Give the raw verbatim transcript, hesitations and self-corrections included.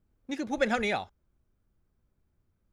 นี่คือพูดเป็นเท่านี้เหรอ